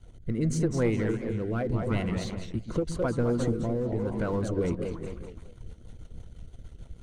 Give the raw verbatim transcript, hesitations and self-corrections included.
An instant later, and the light had vanished, eclipsed by those who followed in the fellow's wake.